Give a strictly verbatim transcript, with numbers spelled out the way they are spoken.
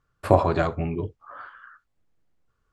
富豪家工作。